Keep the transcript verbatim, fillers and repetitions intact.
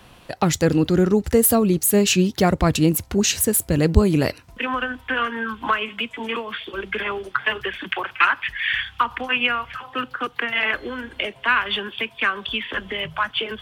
Așternuturi rupte sau lipse și chiar pacienți puși să spele băile. În primul rând, m-a izbit mirosul greu, greu de suportat, apoi faptul că pe un etaj, în secția închisă de pacienți